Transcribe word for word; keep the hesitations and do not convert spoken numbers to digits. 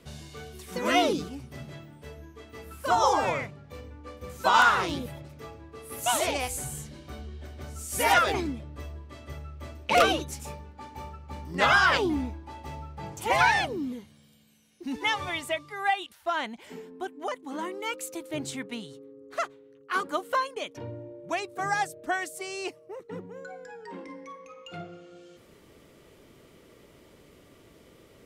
three, four, five, six, seven, eight, nine, ten. Numbers are great fun, but what will our next adventure be? Ha! I'll go find it. Wait for us, Percy!